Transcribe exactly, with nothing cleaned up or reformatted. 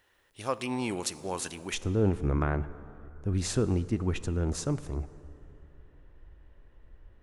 He hardly knew what it was that he wished to learn from the man, though he certainly did wish to learn something.